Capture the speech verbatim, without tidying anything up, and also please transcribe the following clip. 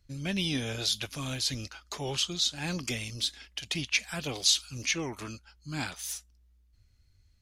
many years devising courses and games to teach adults and children math.